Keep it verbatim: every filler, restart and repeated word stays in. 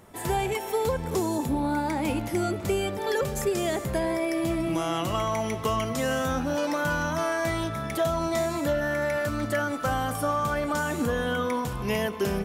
Giây phút u hoài thương tiếc lúc chia tay, mà lòng còn nhớ mãi trong những đêm trăng tà soi mái lều, nghe từng